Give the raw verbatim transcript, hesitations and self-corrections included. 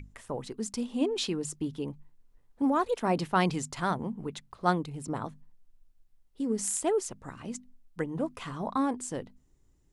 thought it was to him she was speaking, and while he tried to find his tongue, which clung to his mouth, he was so surprised, Brindle Cow answered.